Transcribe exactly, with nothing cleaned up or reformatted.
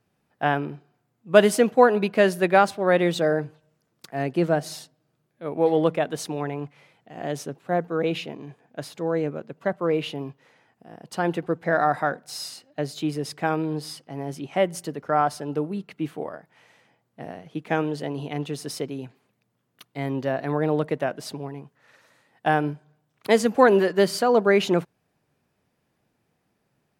Um, but it's important because the gospel writers are uh, give us what we'll look at this morning as a preparation, a story about the preparation, uh, time to prepare our hearts as Jesus comes and as he heads to the cross, and the week before uh, he comes and he enters the city, and uh, and we're going to look at that this morning. Um, it's important that this celebration of